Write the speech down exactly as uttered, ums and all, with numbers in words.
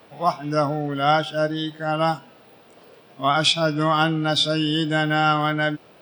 وحده لا شريك له، وأشهد أن سيدنا ونبينا